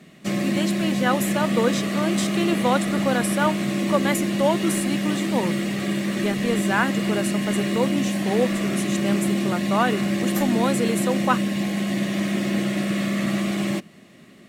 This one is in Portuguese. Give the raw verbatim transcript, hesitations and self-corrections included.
e despejar o C O dois antes que ele volte para o coração e comece todo o ciclo de novo. E apesar de o coração fazer todo o esforço no sistema circulatório, os pulmões eles são o quarto